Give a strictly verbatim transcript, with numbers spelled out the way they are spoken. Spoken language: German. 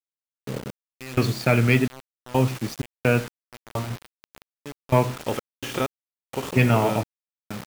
mehrere soziale Medien wie Snapchat, TikTok. Auf Englisch? Genau.